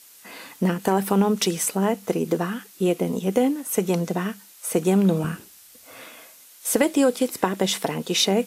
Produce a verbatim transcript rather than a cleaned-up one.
na telefónnom čísle tri dva jeden jeden sedem dva sedem nula. Svätý otec pápež František